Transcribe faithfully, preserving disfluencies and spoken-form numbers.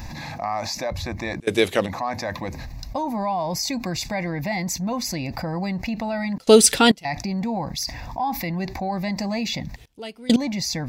uh, steps that, they, that they've come in contact with. Overall, super spreader events mostly occur when people are in close contact indoors, often with poor ventilation, like religious services.